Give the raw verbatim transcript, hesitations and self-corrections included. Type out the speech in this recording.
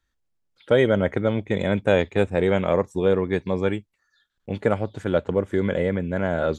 طيب انا كده ممكن، يعني انت كده تقريبا قررت تغير وجهة نظري. ممكن احط في الاعتبار في يوم من الايام ان انا